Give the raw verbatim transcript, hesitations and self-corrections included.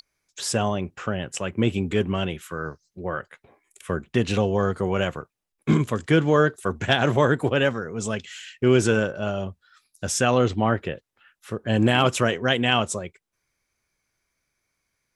selling prints, like making good money for work, for digital work or whatever, for good work, for bad work, whatever. It was like, it was a, a, a seller's market for, and now it's right, right now it's like